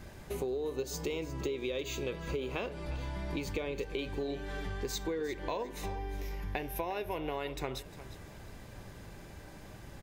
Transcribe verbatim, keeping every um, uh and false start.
Therefore, the standard deviation of p hat is going to equal the square root of, and five on nine times